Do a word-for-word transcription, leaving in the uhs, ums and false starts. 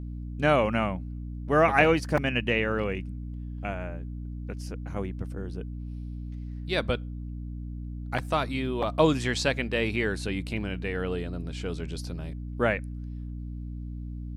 No, no. We're okay. I always come in a day early. Uh, that's how he prefers it. Yeah, but I thought you... Uh, oh, this is your second day here, so you came in a day early, and then the shows are just tonight. Right.